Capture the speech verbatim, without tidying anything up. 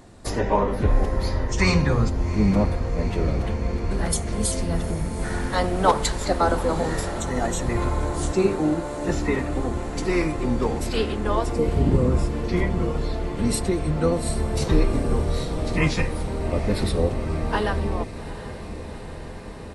Step out of your homes. Stay indoors. Do not venture out. Guys, please stay at home and not step out of your homes. Stay isolated. Stay home. Just stay at home. Stay indoors. Stay indoors. Stay indoors. Stay indoors. Please stay indoors. Stay indoors. Stay safe. God bless us all. I love you all.